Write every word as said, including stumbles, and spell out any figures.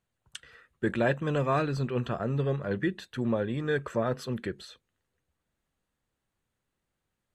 Begleitminerale sind unter anderem Albit, Turmaline, Quarz und Gips.